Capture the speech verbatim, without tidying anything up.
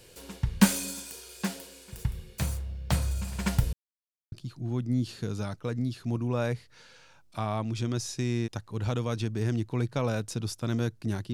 V takých úvodních základních modulech a můžeme si tak odhadovat, že během několika let se dostaneme k nějakým